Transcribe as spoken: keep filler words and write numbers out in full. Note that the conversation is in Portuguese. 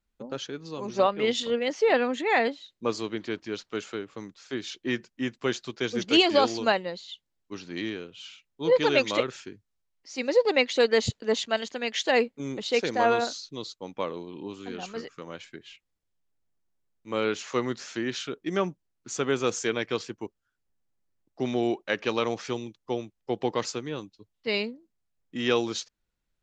Está cheio de zombies. Os zombies venceram os gajos. Mas o vinte e oito dias depois foi, foi muito fixe. E, e depois tu tens os dito dias aquilo... ou semanas? Os dias. O Cillian Murphy. Sim, mas eu também gostei das, das semanas, também gostei. Hum, Achei sim, que estava... mas não se, não se compara. Os dias ah, não, mas... foi, foi mais fixe. Mas foi muito fixe. E mesmo saberes a cena, aqueles tipo... Como aquele era um filme com, com pouco orçamento. Sim. E eles